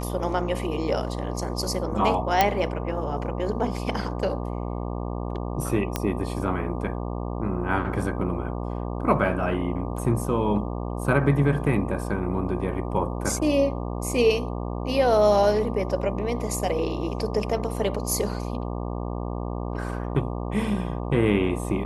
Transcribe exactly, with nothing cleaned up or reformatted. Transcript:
suo nome a mio figlio, cioè nel senso, secondo no. me qua Harry è proprio, ha proprio sbagliato. Sì, sì, decisamente, mm, anche secondo me. Però beh, dai, nel senso, sarebbe divertente essere nel mondo di Harry Potter. Sì, sì, io ripeto, probabilmente starei tutto il tempo a fare pozioni. Eh sì,